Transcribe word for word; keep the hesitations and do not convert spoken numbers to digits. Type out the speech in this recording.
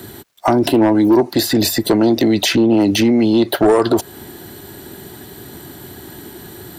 Anche i nuovi gruppi stilisticamente vicini ai Jimmy Eat World